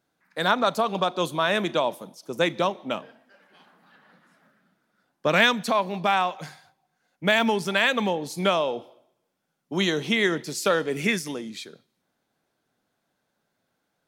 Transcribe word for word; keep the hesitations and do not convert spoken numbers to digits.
And I'm not talking about those Miami Dolphins, because they don't know. But I am talking about mammals and animals know we are here to serve at his leisure.